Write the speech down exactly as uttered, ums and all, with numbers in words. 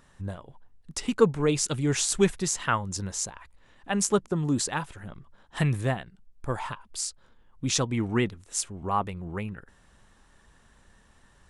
No, take a brace of your swiftest hounds in a sack, and slip them loose after him, and then, perhaps, we shall be rid of this robbing Raynor."